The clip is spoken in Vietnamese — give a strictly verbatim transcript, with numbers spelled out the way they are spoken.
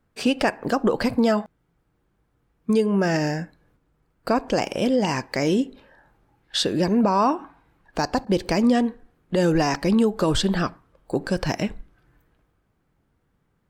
khía cạnh góc độ khác nhau. Nhưng mà có lẽ là cái sự gắn bó và tách biệt cá nhân đều là cái nhu cầu sinh học của cơ thể.